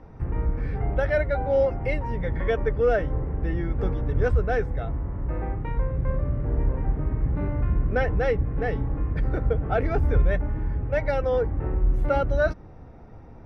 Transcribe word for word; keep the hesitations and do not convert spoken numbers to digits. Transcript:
なかなかこうエンジンがかかってこないっていう時って皆さんないですか？ないないないありますよね。なんかあのスタートダッシュ